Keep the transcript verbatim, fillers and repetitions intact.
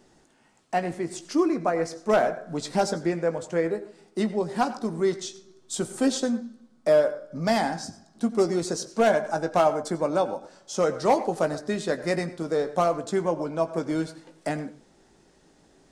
And if it's truly by a spread, which hasn't been demonstrated, it will have to reach sufficient uh, mass to produce a spread at the paravertebral level. So a drop of anesthesia getting to the paravertebra will not produce an